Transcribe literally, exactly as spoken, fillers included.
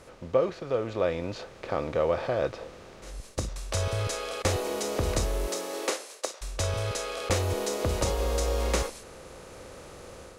Both of those lanes can go ahead.